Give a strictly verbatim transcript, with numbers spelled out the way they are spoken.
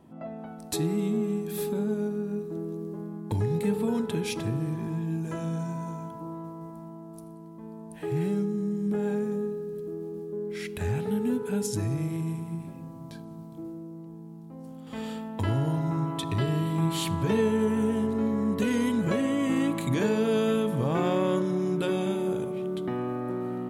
Tiefe, ungewohnte Stille, Himmel, Sternen übersät, und ich bin den Weg gewandert,